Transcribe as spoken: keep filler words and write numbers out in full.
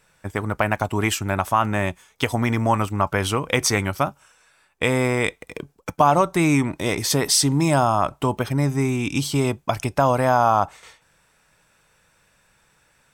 έχουν πάει να κατουρίσουν, να φάνε και έχω μείνει μόνος μου να παίζω. Έτσι ένιωθα. Ε, παρότι ε, σε σημεία το παιχνίδι είχε αρκετά ωραία